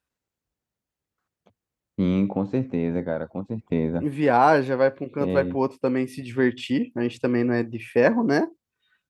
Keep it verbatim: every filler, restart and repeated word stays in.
Sim, com certeza, cara, com certeza. Viaja, vai para um canto, vai para É, o outro também se divertir. A gente também não é de ferro, né?